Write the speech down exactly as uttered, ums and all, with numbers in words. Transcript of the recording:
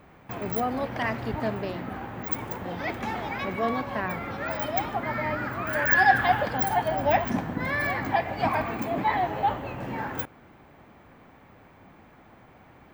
Eu vou anotar aqui também. Eu vou anotar.